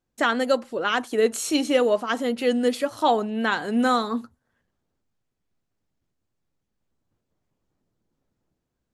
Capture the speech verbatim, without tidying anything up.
像那个普拉提的器械，我发现真的是好难呢。